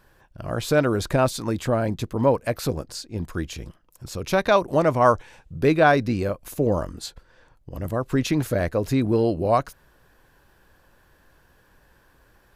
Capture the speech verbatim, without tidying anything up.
Our center is constantly trying to promote excellence in preaching. And so check out one of our Big Idea forums. One of our preaching faculty will walk